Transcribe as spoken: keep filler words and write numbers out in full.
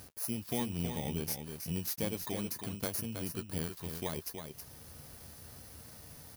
He informed me of all this, and instead of going to confession, we prepared for flight.